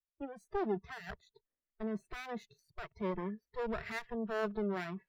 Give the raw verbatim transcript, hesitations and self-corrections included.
He was still detached, an astonished spectator, still but half involved in life,